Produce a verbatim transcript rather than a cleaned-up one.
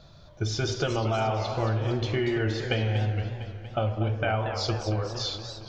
The system allows for an interior span of without supports.